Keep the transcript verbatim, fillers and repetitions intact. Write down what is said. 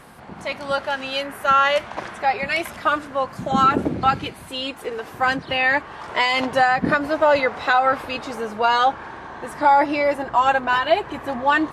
Take a look on the inside. It's got your nice comfortable cloth bucket seats in the front there, and uh, comes with all your power features as well. This car here is an automatic. It's a one